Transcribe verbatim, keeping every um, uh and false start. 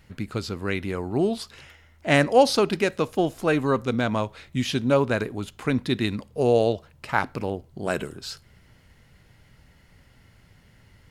because of radio rules. And also, to get the full flavor of the memo, you should know that it was printed in all capital letters.